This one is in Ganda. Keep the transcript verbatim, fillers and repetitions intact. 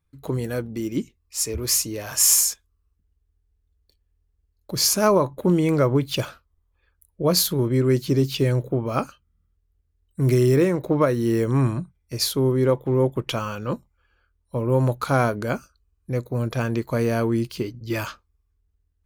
kkumi na bbiri Celsius. Ku ssaawa kkumi nga bukya wasuubirwa ekire ky'enkuba ng'era enkuba y'emu esuubirwa ku Lwokutaano, Olwomukaaga ne ku ntandikwa ya wiiki ejja.